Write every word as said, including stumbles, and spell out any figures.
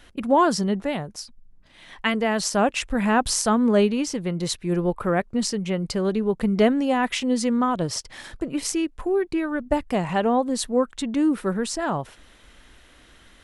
It was an advance. And as such, perhaps some ladies of indisputable correctness and gentility will condemn the action as immodest. But you see, poor dear Rebecca had all this work to do for herself.